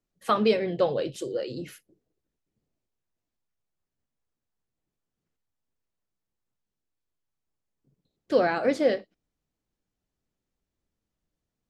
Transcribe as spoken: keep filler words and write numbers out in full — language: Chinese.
方便运动为主的衣服。对啊，而且